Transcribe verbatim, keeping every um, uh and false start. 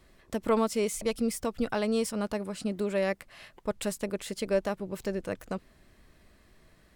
Ta promocja jest w jakimś stopniu, ale nie jest ona tak właśnie duża jak podczas tego trzeciego etapu, bo wtedy tak no,